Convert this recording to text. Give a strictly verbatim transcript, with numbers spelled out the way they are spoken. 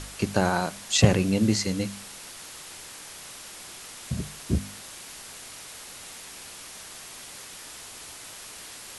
kita sharingin di sini.